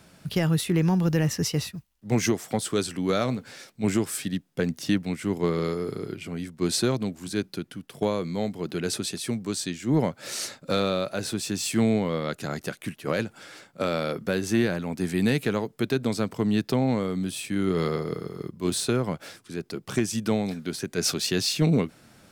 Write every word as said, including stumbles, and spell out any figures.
qui a reçu les membres de l'association. Bonjour Françoise Louarn, bonjour Philippe Panetier, bonjour euh, Jean-Yves Bosseur. Donc vous êtes tous trois membres de l'association Beau Séjour, euh, association euh, à caractère culturel euh, basée à Landévennec. Alors peut-être dans un premier temps, euh, Monsieur euh, Bosseur, vous êtes président donc, de cette association.